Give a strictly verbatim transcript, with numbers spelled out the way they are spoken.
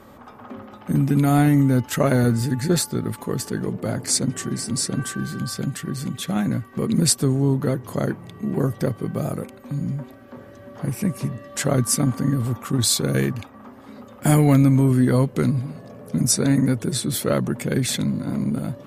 in denying that triads existed. Of course, they go back centuries and centuries and centuries in China. But Mister Wu got quite worked up about it. And I think he tried something of a crusade uh, when the movie opened, and saying that this was fabrication. And uh,